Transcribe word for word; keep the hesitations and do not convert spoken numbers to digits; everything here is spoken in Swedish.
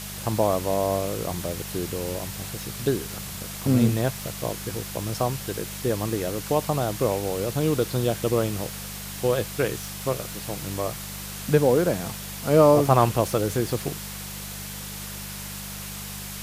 kan bara vara behöver tid och anpassa sig till bilen. Komma mm. in i F F och alltihopa. Men samtidigt, det man lever på att han är bra var ju att han gjorde ett sån jäkla bra inhopp på ett race förra säsongen bara. Det var ju det, ja. Jag... Att han anpassade sig så fort.